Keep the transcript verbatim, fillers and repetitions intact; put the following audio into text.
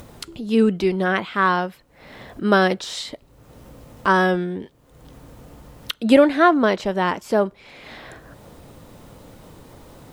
you do not have much, um, you don't have much of that. So